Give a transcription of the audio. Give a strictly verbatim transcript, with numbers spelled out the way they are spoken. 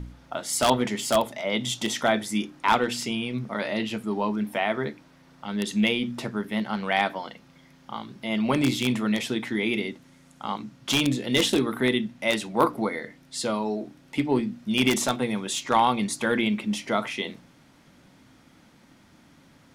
Uh, selvage or self-edge describes the outer seam or edge of the woven fabric. Um, is made to prevent unraveling. Um, and when these jeans were initially created, um, jeans initially were created as workwear. So people needed something that was strong and sturdy in construction.